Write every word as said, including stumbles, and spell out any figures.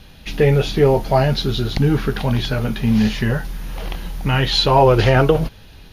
Stainless steel appliances is new for twenty seventeen this year. Nice solid handle.